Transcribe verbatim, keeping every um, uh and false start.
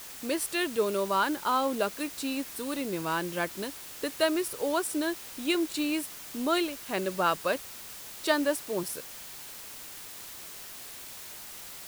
Mister Donovan آو لۄکٕٹۍ چیز ژوٗرِ نِوان رٹنہٕ تہٕ تٔمِس اوس نہٕ یم چیز مٔلۍ ہینہٕ باپت چندس پونٛسہٕ۔